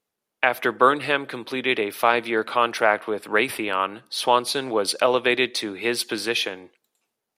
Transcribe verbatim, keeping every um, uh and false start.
After Burnham completed a five-year contract with Raytheon, Swanson was elevated to his position.